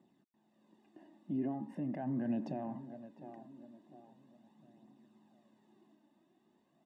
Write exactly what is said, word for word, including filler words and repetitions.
You don't think I'm gonna tell?